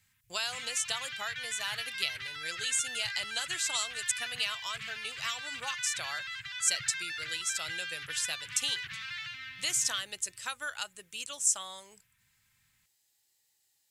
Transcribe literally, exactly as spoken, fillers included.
Well, Miss Dolly Parton is at it again and releasing yet another song that's coming out on her new album, Rockstar, set to be released on November seventeenth. This time, it's a cover of the Beatles song